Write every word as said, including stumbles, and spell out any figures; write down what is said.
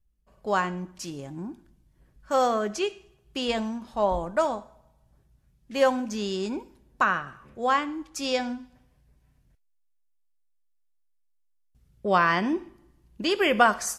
关情，何日平和路？良人把弯睛。完。LibriVox